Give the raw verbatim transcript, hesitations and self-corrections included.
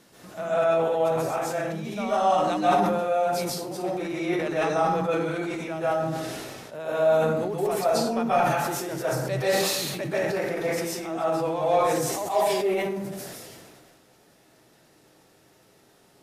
Und als er die Lampe zum Begeben der Lampe möge ihm dann äh, notfalls unbarmherzig das Bett, die Bettdecke wechseln, also morgens aufstehen.